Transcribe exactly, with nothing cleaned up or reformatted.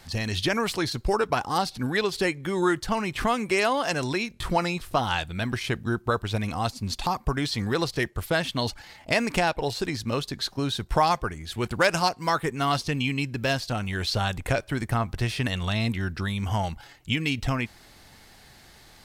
and is generously supported by Austin real estate guru Tony Trungale and Elite twenty-five, a membership group representing Austin's top producing real estate professionals and the capital city's most exclusive properties. With the red-hot market in Austin, you need the best on your side to cut through the competition and land your dream home. You need Tony